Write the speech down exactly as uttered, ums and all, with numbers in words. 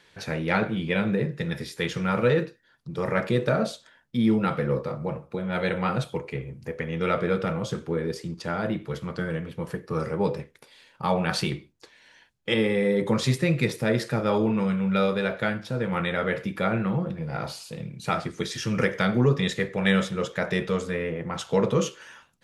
y, al- y grande, te necesitáis una red, dos raquetas y una pelota. Bueno, pueden haber más porque dependiendo de la pelota, ¿no? Se puede deshinchar y pues no tener el mismo efecto de rebote. Aún así, eh, consiste en que estáis cada uno en un lado de la cancha de manera vertical, ¿no? En las, en- o sea, si fueseis un rectángulo, tenéis que poneros en los catetos de más cortos